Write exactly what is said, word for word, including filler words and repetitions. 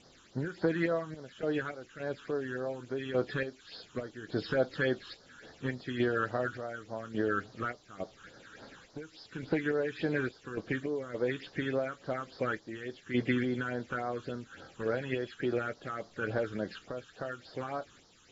In this video, I'm going to show you how to transfer your old videotapes, like your cassette tapes, into your hard drive on your laptop. This configuration is for people who have H P laptops like the H P D V nine thousand or any H P laptop that has an express card slot.